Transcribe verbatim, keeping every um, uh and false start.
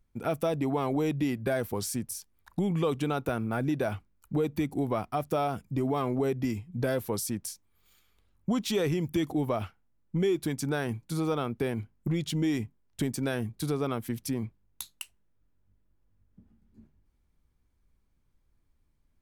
after the one wey dey die for seat. Goodluck Jonathan na leader wey take over after the one wey dey die for seat. Which year him take over? May twenty-ninth, two thousand ten reach May twenty-ninth, two thousand fifteen.